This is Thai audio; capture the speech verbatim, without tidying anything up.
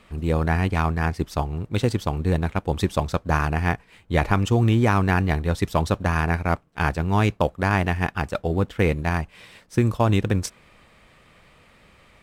เดียวนะฮะยาวนานสิบสองไม่ใช่สิบสองเดือนนะครับผมสิบสองสัปดาห์นะฮะอย่าทำช่วงนี้ยาวนานอย่างเดียวสิบสองสัปดาห์นะครับอาจจะง่อยตกได้นะฮะอาจจะโอเวอร์เทรนได้ซึ่งข้อนี้ต้องเป็น